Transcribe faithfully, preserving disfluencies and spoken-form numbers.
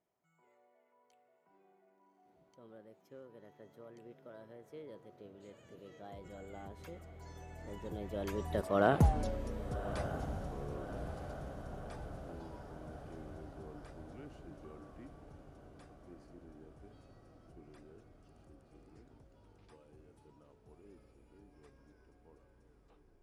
তোমরা দেখছো এখানে একটা জল বিট করা হয়েছে যাতে টেবিলের থেকে গায়ে জল না আসে, এর জন্য জল বিটটা করা।